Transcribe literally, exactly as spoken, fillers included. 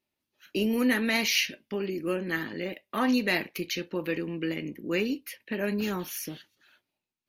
In una mesh poligonale, ogni vertice può avere un blend weight per ogni osso.